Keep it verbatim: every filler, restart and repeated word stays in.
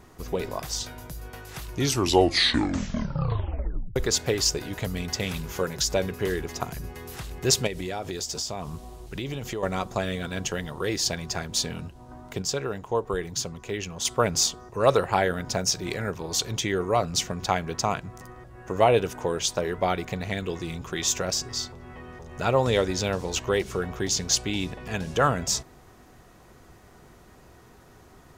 with weight loss. These results show the quickest pace that you can maintain for an extended period of time. This may be obvious to some, but even if you are not planning on entering a race anytime soon, consider incorporating some occasional sprints or other higher intensity intervals into your runs from time to time, provided of course that your body can handle the increased stresses. Not only are these intervals great for increasing speed and endurance,